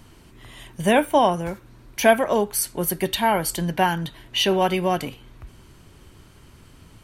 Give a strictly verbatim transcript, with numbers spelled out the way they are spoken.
Their father, Trevor Oakes, was a guitarist in the band Showaddywaddy.